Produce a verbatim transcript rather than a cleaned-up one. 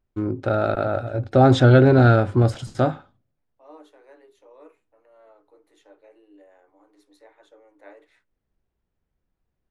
انت انت طبعا شغال هنا في مصر صح؟ اه، شغال اتش ار. انا كنت شغال مهندس مساحه، شبه ما انت عارف.